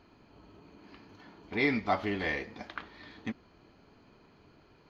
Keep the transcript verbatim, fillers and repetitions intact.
Rintafileitä.